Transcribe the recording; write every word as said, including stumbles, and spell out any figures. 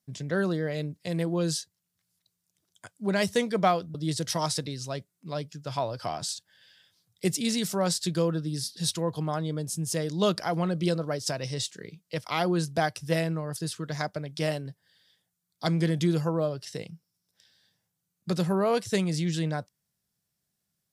mentioned earlier. And, and it was, when I think about these atrocities like, like the Holocaust, it's easy for us to go to these historical monuments and say, look, I want to be on the right side of history. If I was back then, or if this were to happen again, I'm going to do the heroic thing. But the heroic thing is usually not